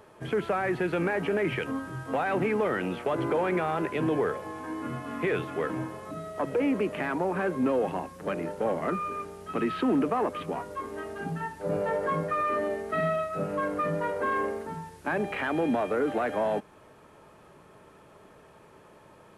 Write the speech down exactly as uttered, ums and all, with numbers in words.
Exercise his imagination while he learns what's going on in the world, his world. A baby camel has no hump when he's born, but he soon develops one. And camel mothers, like all